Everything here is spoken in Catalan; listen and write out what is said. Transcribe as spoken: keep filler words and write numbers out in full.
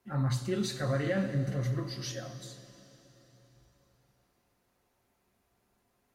amb estils que varien entre els grups socials.